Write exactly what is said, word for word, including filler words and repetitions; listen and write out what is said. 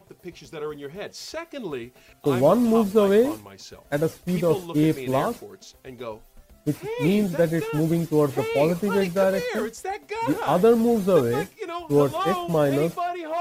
the pictures that are in your head. Secondly, so one moves away at a speed of a plus, and go, which hey, means that, that it's moving towards hey, the positive buddy, x direction. The other moves away like, you know, towards hello, x minus. Hey, buddy,